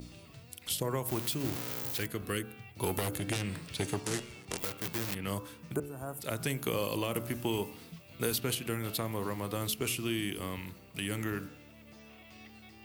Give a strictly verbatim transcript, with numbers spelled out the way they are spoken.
start off with two. Take a break, go back again. Take a break, go back again, you know. It doesn't have to, I think uh, a lot of people, especially during the time of Ramadan, especially um, the younger